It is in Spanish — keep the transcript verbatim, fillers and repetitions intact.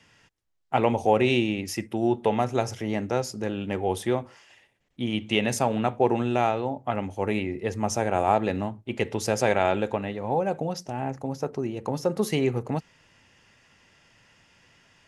A lo mejor y si tú tomas las riendas del negocio y tienes a una por un lado, a lo mejor y es más agradable, ¿no? Y que tú seas agradable con ellos. Hola, ¿cómo estás? ¿Cómo está tu día? ¿Cómo están tus hijos? ¿Cómo